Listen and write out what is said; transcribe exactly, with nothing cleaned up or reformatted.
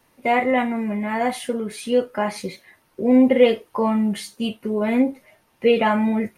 Era l'anomenada Solució Cases, un reconstituent per a multes.